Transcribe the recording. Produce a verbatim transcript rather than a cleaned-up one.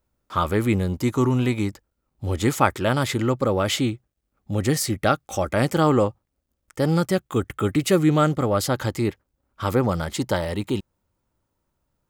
हांवें विनंती करून लेगीत म्हजे फाटल्यान आशिल्लो प्रवाशी म्हज्या सीटाक खोंटायत रावलो तेन्ना त्या कटकटीच्या विमान प्रवासाखातीर हांवें मनाची तयारी केली.